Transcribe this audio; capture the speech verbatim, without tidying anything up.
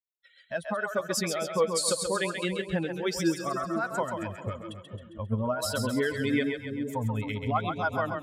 As part of focusing on, quote, supporting independent voices on our platform, end quote. Over the last several years, Medium, formerly a blogging platform,